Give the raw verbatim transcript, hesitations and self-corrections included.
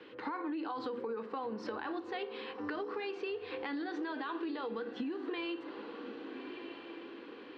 probably also for your phone. So I would say go crazy and let us know down below what you've made.